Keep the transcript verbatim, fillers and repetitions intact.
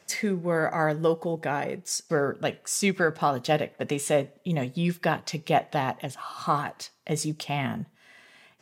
who were our local guides were like super apologetic, but they said, you know, you've got to get that as hot as you can.